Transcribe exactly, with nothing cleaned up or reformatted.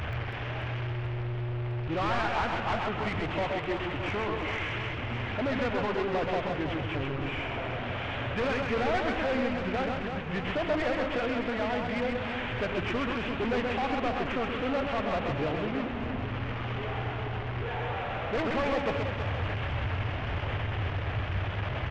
You know, I, I, I've heard people talk against the church. I may never heard anybody talk against the church. Did I, did I ever tell you, did, I, did somebody ever tell you the idea that the church is, when they talk about the church, they're not talking about the building. They were talking about the,